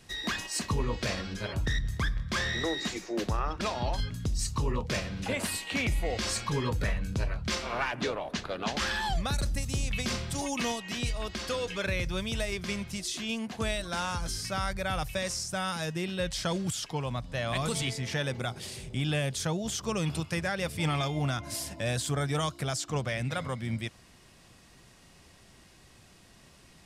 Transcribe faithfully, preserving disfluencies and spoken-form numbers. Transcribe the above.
Scolopendra. Non si fuma? No. Scolopendra. Che schifo. Scolopendra. Radio Rock, no? Martedì ventuno di ottobre duemilaventicinque, la sagra, la festa del ciauscolo, Matteo. È Oggi così si celebra il ciauscolo in tutta Italia fino alla una eh, su Radio Rock, la Scolopendra, proprio in virtù